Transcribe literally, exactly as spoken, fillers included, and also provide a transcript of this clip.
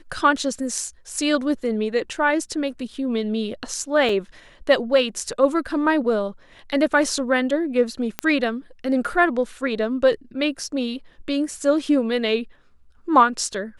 consciousness sealed within me that tries to make the human me a slave that waits to overcome my will, and if I surrender, gives me freedom, an incredible freedom, but makes me, being still human, a monster.